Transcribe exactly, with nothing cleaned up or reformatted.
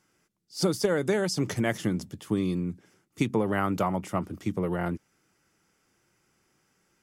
So, Sarah, there are some connections between people around Donald Trump and people around